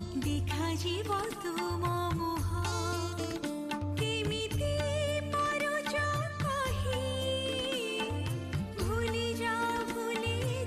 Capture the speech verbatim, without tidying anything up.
देखा जीव तुम मुह केमिति पारुच कहि भूली जा भूली